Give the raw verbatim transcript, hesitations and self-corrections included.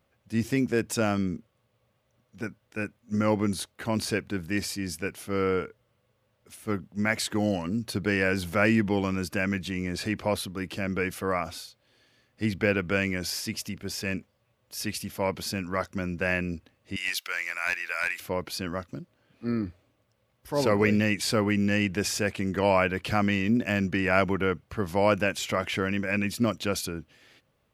Do you think that um, that that Melbourne's concept of this is that for for Max Gawn to be as valuable and as damaging as he possibly can be for us, he's better being a sixty percent, sixty-five percent ruckman than he is being an eighty to eighty-five percent ruckman? Mm. Probably. So we need so we need the second guy to come in and be able to provide that structure, and and it's not just a